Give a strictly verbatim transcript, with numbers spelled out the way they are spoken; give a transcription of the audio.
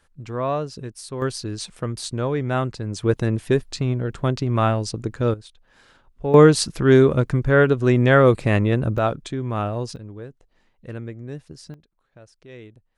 draws its sources from snowy mountains within fifteen or twenty miles of the coast, pours through a comparatively narrow canyon about two miles in width in a magnificent cascade